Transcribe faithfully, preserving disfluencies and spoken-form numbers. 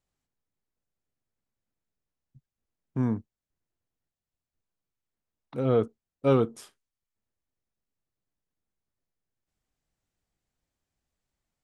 Hı. Evet. Evet.